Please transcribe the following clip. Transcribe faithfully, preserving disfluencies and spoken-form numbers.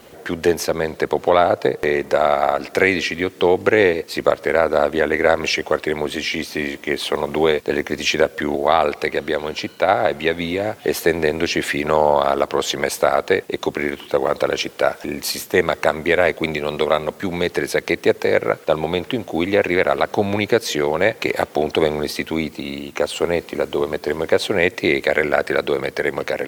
più densamente popolate, e dal tredici di ottobre si partirà da Viale Gramsci e quartieri musicisti, che sono due delle criticità più alte che abbiamo in città, e via via estendendoci fino alla prossima estate e coprire tutta quanta la città. Il sistema cambierà e quindi non dovranno più mettere i sacchetti a terra dal momento in cui gli arriverà la comunicazione che appunto vengono istituiti i cassonetti laddove metteremo i cassonetti e i carrellati laddove metteremo i carrellati.